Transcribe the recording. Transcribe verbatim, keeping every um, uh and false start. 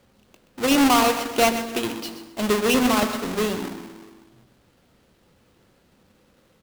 We might get beat and we might win.